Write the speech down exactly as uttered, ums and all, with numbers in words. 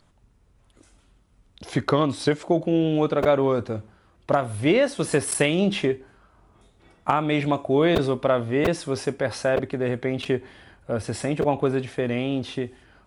ficando, se você ficou com outra garota, pra ver se você sente a mesma coisa, ou pra ver se você percebe que de repente uh, você sente alguma coisa diferente,